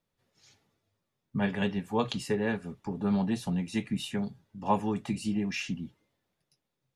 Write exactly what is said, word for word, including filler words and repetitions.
Malgré des voix qui s'élèvent pour demander son exécution, Bravo est exilé au Chili.